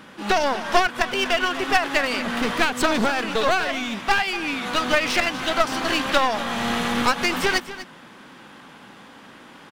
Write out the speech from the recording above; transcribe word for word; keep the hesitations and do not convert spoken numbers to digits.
Forza team, non ti perdere! Che cazzo mi perdo? Vai! Vai! duecento dosso dritto! Attenzione!